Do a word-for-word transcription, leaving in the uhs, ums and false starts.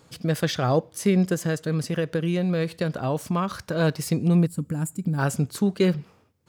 nicht mehr verschraubt sind. Das heißt, wenn man sie reparieren möchte und aufmacht, äh, die sind nur mit so Plastiknasen zuge